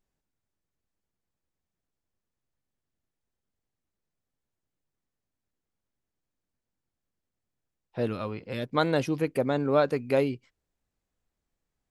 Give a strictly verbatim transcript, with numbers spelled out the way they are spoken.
حلو قوي، اتمنى اشوفك كمان الوقت الجاي.